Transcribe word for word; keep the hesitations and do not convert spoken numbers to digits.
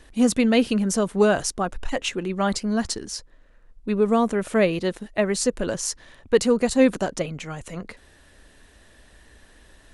He has been making himself worse by perpetually writing letters. We were rather afraid of erysipelas, but he'll get over that danger, I think.